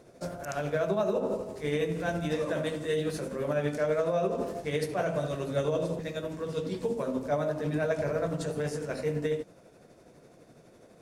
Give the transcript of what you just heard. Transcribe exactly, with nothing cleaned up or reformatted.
al graduado, que entran directamente ellos al programa de beca graduado, que es para cuando los graduados tengan un prototipo. Cuando acaban de terminar la carrera, muchas veces la gente